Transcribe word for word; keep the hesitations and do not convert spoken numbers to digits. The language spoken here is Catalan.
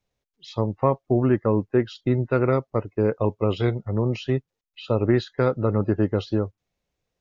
Se'n fa públic el text íntegre perquè el present anunci servisca de notificació.